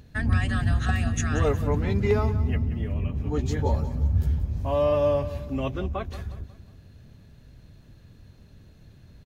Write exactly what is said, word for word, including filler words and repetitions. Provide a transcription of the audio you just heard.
Turn right on Ohio Drive. Where, from India? Yep, we all are from Which India. part? Uh, northern part.